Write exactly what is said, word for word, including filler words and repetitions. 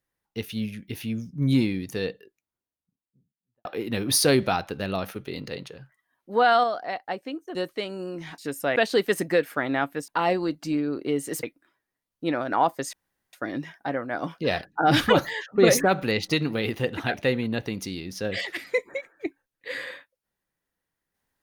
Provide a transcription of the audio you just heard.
if you if you knew that, you know, it was so bad that their life would be in danger? Well, I I think that the thing just, like especially if it's a good friend, now if it's I would do is is, like, you know, an office friend, I don't know. Yeah. Uh, Well, we but established, didn't we, that, like, they mean nothing to you, so